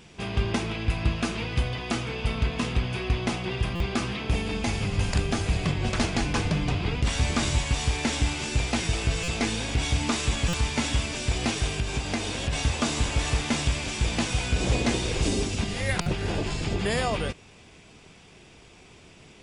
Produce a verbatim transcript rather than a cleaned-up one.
Nailed it.